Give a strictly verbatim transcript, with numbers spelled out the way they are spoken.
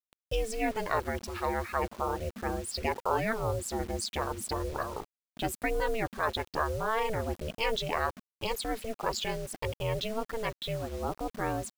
Easier than ever to hire high-quality pros to get all your home service jobs done well. Just bring them your project online or with the Angie app, answer a few questions, and Angie will connect you with local pros